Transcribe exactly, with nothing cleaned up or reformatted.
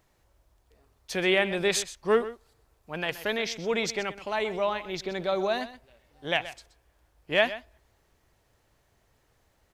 to the end of this group. When they're finished, Woody's going to play right and he's going to go where? Left. Yeah?